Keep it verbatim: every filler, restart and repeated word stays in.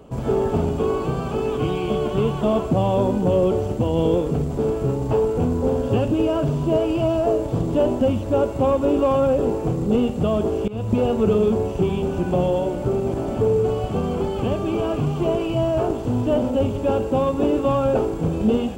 To pomoc swą, żeby jeszcze, jeszcze tej światowej wojny do ciebie wrócić mógł. Żeby jeszcze, jeszcze tej światowej wojny